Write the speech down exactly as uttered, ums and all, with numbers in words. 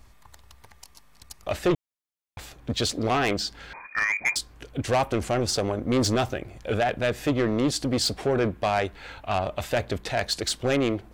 A figure, just lines dropped in front of someone means nothing. That, that figure needs to be supported by uh, effective text explaining